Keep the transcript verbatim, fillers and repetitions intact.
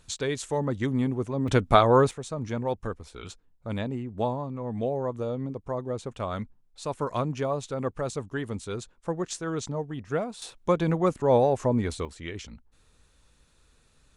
States form a union with limited powers for some general purposes, and any one or more of them in the progress of time suffer unjust and oppressive grievances for which there is no redress but in a withdrawal from the association.